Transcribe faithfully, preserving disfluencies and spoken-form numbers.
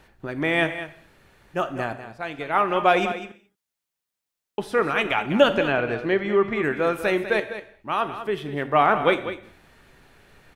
I'm like, man, nothing out of this. I ain't get. I don't know about even whole sermon. I ain't got nothing out of this. Maybe you or Peter does the same thing. Bro, I'm just fishing here, bro. I'm waiting.